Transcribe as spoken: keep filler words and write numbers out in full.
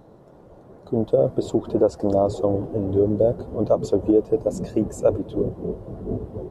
Günther besuchte das Gymnasium in Nürnberg und absolvierte das Kriegsabitur.